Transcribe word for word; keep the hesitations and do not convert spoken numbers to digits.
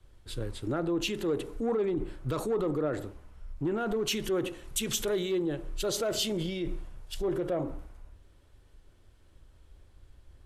Надо учитывать уровень доходов граждан. Не надо учитывать тип строения, состав семьи, сколько там